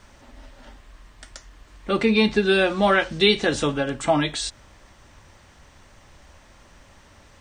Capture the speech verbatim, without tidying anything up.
Looking into the more details of the electronics,